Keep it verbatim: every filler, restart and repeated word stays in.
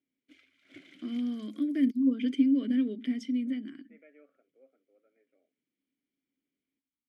哦，哦，感觉我是听过，但是我不太确定在哪里。那边就有很多很多的那种